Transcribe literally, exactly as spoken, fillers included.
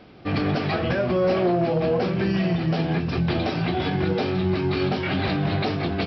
I never wanna leave.